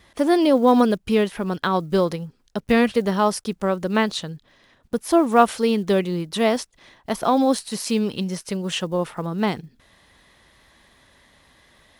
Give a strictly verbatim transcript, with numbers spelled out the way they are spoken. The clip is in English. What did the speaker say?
Suddenly a woman appeared from an outbuilding, apparently the housekeeper of the mansion, but so roughly and dirtily dressed as almost to seem indistinguishable from a man.